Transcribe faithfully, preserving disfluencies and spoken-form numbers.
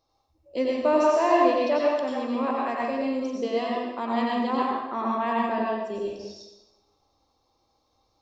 Il passa les quatre premiers mois à Königsberg en naviguant en mer Baltique.